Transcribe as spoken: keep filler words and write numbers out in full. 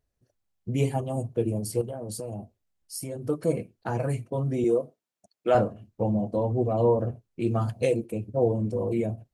diez años de experiencia ya, o sea, siento que ha respondido, claro, como todo jugador, y más él que es joven todavía,